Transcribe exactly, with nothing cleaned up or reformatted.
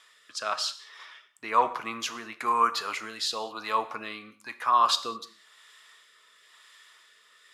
It's us. The opening's really good. I was really sold with the opening. The car stunts.